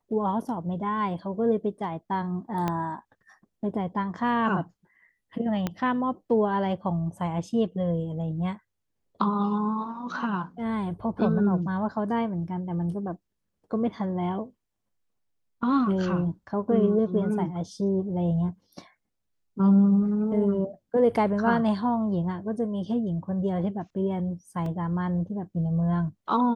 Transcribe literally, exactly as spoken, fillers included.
กลัวเขาสอบไม่ได้เขาก็เลยไปจ่ายตังค์เอ่อไปจ่ายตังค่าแบบค่ะคือไงค่ามอบตัวอะไรของสายอาชีพเลยอะไรเงี้ยอ๋อค่ะใช่พอผอืมลมันออกมาว่าเขาได้เหมือนกันแต่มันก็แบบก็ไม่ทันแล้วอ๋อเออค่ะเขาก็อืเลยเลือกเรียนมสายอาชีพอะไรอย่างเงี้ยอืเออมก็เลยกลายเป็นว่าในค่ะห้องหญิงอ่ะก็จะมีแค่หญิงคนเดียวที่แบบไปเรียนสายสามัญที่แบบอยู่ในเมืองอ๋อ